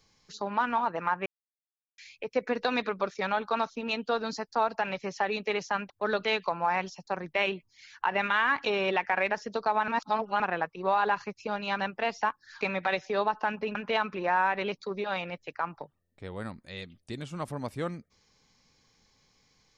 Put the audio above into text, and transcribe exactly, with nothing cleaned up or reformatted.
humanos, además de este experto me proporcionó el conocimiento de un sector tan necesario e interesante por lo que como es el sector retail. Además, eh, la carrera se tocaba más relativo a la gestión y a la empresa, que me pareció bastante importante ampliar el estudio en este campo. Qué bueno. Eh, ¿Tienes una formación